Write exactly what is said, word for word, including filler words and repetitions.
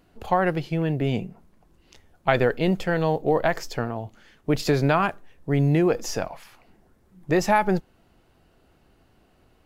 part of a human being, either internal or external, which does not renew itself. This happens